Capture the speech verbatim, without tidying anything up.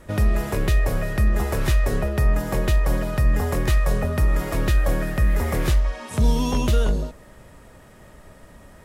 Voelde